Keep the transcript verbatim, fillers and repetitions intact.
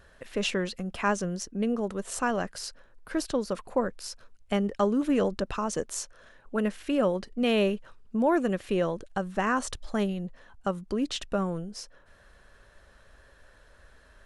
Fissures and chasms mingled with silex, crystals of quartz, and alluvial deposits, when a field, nay, more than a field, a vast plain of bleached bones,